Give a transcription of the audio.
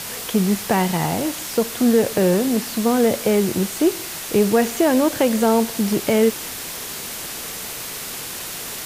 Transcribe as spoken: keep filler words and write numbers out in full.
qui disparaissent, surtout le E, mais souvent le L aussi. Et voici un autre exemple du L.